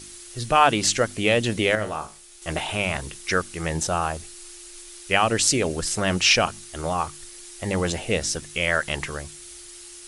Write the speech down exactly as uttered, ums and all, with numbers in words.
His body struck the edge of the airlock, and a hand jerked him inside. The outer seal was slammed shut and locked, and there was a hiss of air entering.